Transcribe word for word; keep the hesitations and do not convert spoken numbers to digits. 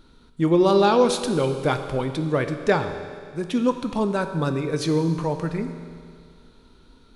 You will allow us to note that point and write it down, that you looked upon that money as your own property?